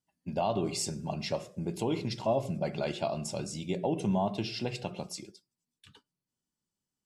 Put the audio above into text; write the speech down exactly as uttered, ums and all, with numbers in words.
Dadurch sind Mannschaften mit solchen Strafen bei gleicher Anzahl Siege automatisch schlechter platziert.